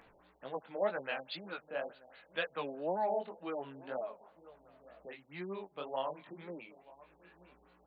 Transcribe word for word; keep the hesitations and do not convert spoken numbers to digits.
And what's more than that, Jesus says that the world will know that you belong to me